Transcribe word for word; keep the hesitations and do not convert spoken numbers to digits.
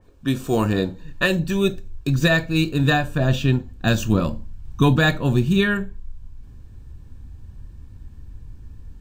beforehand and do it exactly in that fashion as well. Go back over here